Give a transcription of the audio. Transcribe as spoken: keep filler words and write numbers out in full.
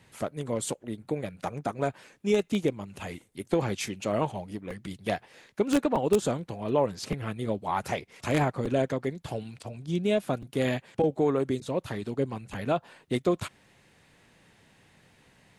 罰呢個熟練工人等等咧，呢一啲嘅問題亦都係存在喺行業裏邊嘅。咁所以今日我都想同阿 Lawrence 傾下呢個話題，睇下佢咧究竟同唔同意呢一份嘅報告裏邊所提到嘅問題啦，亦都